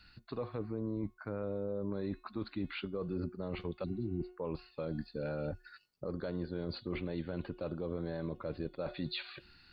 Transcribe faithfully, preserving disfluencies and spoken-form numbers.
trochę wynik mojej krótkiej przygody z branżą targową w Polsce, gdzie organizując różne eventy targowe miałem okazję trafić w